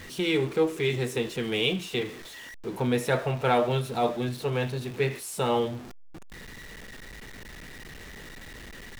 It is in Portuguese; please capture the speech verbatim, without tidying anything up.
Que o que eu fiz recentemente, eu comecei a comprar alguns, alguns instrumentos de percussão.